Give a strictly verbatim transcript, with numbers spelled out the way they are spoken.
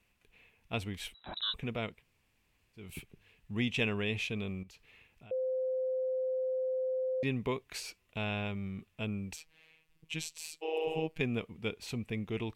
as we've spoken about, of regeneration and uh, in books, um, and just hoping that, that something good will